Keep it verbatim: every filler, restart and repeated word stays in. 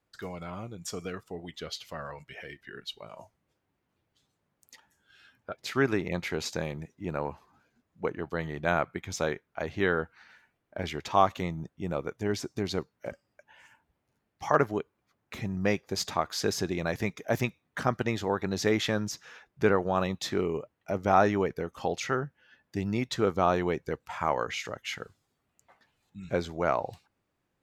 going on, and so therefore we justify our own behavior as well. That's really interesting, you know, what you're bringing up, because I, I hear as you're talking, you know, that there's there's a, a part of what can make this toxicity, and I think I think companies, organizations that are wanting to evaluate their culture, they need to evaluate their power structure mm. as well.